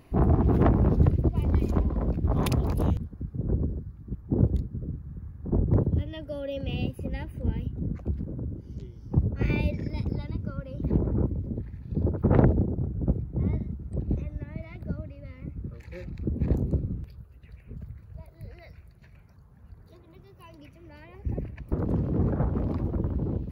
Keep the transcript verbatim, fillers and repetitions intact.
Lana Goldie med sina fly. Nej, Lana Goldie. And now that Goldie there. Okay. Look at the